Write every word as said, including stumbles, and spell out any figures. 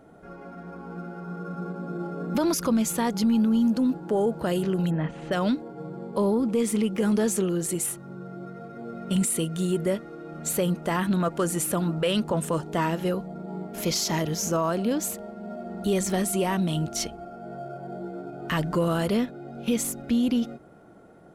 Vamos começar diminuindo um pouco a iluminação ou desligando as luzes. Em seguida, sentar numa posição bem confortável, fechar os olhos e esvaziar a mente. Agora, respire